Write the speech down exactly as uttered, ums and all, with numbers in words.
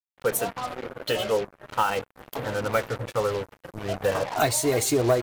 puts a digital high, and then the microcontroller will read that. I see. I see a light